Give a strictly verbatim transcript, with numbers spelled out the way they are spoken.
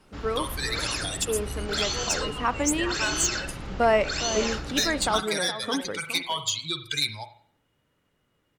proof being something that's always happening, but when we keep ourselves in our comfort zone. Oggi io il primo